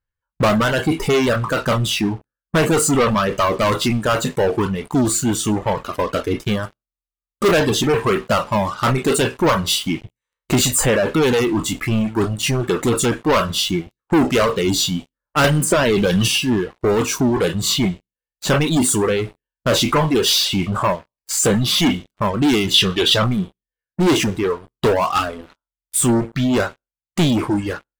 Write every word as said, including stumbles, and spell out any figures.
慢慢啊去体验甲感受。麦克斯伦嘛会豆豆增加这部分的故事书吼，读互大家听。过来就是要回答吼，虾米叫做惯性？其实册内底咧有一篇文章就叫做惯性，副标题是安在人世，活出人性。啥物意思咧？若是讲到神吼，神性吼，你会想到啥物？你会想到大爱啊、慈悲啊、智慧啊，